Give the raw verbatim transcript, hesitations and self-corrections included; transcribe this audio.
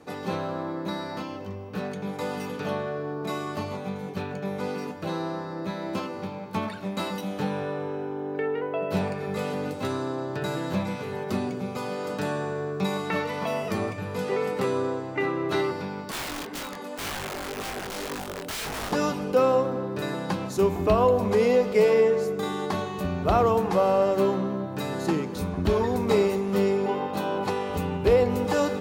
Så vor mir gehst, warum, warum siehst du mich nicht? Wenn du